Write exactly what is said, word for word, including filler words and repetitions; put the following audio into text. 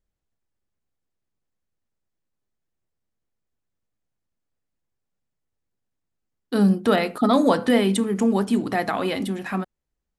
嗯，对，可能我对就是中国第五代导演，就是他们。